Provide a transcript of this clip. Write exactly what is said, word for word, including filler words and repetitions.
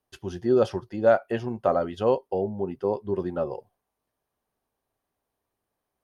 El dispositiu de sortida és un televisor o un monitor d'ordinador.